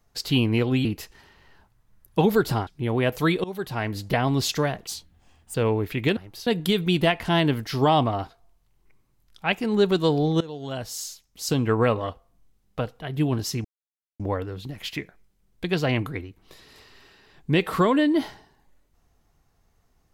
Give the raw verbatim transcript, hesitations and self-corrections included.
sixteen, the Elite. Overtime. You know, we had three overtimes down the stretch. So if you're going to give me that kind of drama, I can live with a little less Cinderella, but I do want to see more of those next year because I am greedy. Mick Cronin